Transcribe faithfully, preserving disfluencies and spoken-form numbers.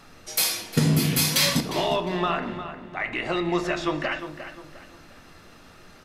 Drogen, Mann. Dein Gehirn muss ja schon ganz...